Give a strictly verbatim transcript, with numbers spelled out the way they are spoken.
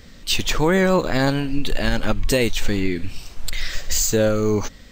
tutorial and an update for you. So